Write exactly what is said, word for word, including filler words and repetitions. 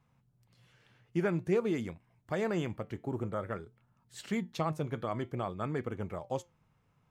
இதன் தேவையையும் பயனையும் பற்றி கூறுகின்றார்கள் ஸ்ட்ரீட் சான்ஸ் என்கின்ற அமைப்பினால் நன்மை பெறுகின்ற